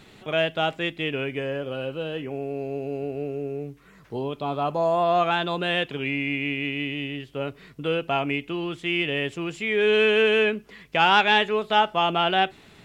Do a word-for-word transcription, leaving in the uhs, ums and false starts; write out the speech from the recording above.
Prête à fêter le gai réveillon. Pourtant d'abord un homme est triste, de parmi tous il est soucieux, car un jour sa femme a l'impression